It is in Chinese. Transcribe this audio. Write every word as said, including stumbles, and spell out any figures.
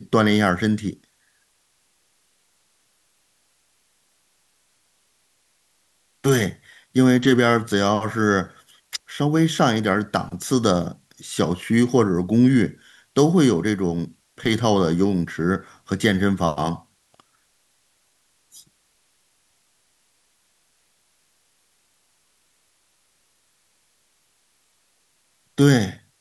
锻炼一下身体。对，因为这边儿只要是稍微上一点儿档次的小区或者是公寓，都会有这种配套的游泳池和健身房。对，